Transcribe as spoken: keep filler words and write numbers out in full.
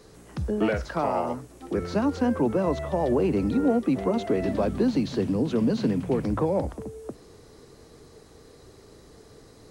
Let's, Let's call. call. With South Central Bell's call waiting, you won't be frustrated by busy signals or miss an important call.